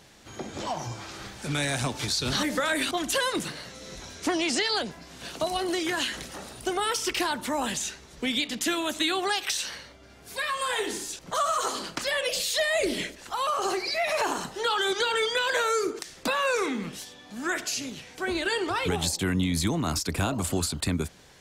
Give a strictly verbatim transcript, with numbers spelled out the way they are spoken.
Oh. May I help you, sir? Hey, bro, I'm Tim from New Zealand. I won the, uh, the MasterCard prize. We get to tour with the All Blacks. Fellas! Oh, Danny Shee! Oh, yeah! Nonu, nonu, nonu! Boom! Richie, bring it in, mate. Register and use your MasterCard before September